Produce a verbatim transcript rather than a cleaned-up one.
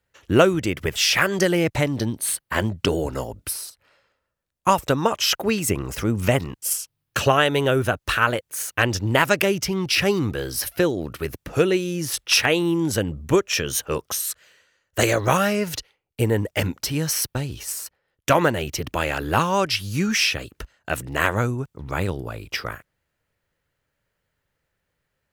loaded with chandelier pendants and doorknobs. After much squeezing through vents, climbing over pallets and navigating chambers filled with pulleys, chains and butcher's hooks, they arrived in an emptier space, dominated by a large U-shape of narrow railway track.